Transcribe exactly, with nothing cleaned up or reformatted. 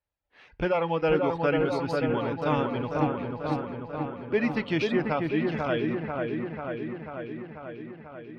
پدر و مادر دختری مثل سیمونه تا همینو خوب برید کشتی تفریحی خیلی